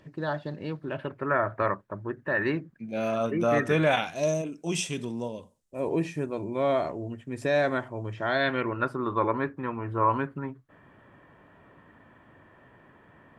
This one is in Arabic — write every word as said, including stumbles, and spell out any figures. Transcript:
كده عشان ايه، وفي الاخر طلع اعترف. طب وانت ليه؟ ده ليه ده كده؟ طلع قال اشهد الله. اه، اشهد الله، ومش مسامح ومش عامر، والناس اللي ظلمتني ومش ظلمتني.